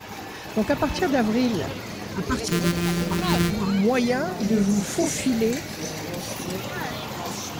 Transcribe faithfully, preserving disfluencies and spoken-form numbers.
Donc à partir d'avril, à partir de un moyen de vous faufiler